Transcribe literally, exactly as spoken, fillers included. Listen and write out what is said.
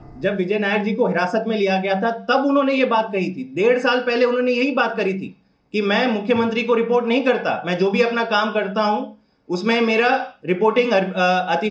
जब विजय नायर जी को हिरासत में लिया गया था तब उन्होंने ये बात कही थी। डेढ़ साल पहले उन्होंने यही बात करी थी कि मैं मुख्यमंत्री को रिपोर्ट नहीं करता, मैं जो भी अपना काम करता हूं उसमें मेरा रिपोर्टिंग अति